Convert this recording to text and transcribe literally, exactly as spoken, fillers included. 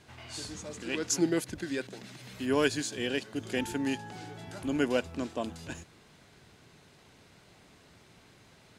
Das heißt, du wartest nur mehr auf die Bewertung? Ja, es ist eh recht gut gegangen für mich. Nur mehr warten und dann.